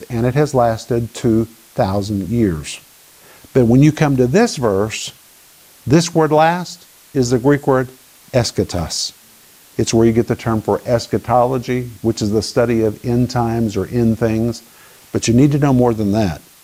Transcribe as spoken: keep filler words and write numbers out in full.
and it has lasted two thousand years. But when you come to this verse, this word last is the Greek word eschatos. It's where you get the term for eschatology, which is the study of end times or end things. But you need to know more than that.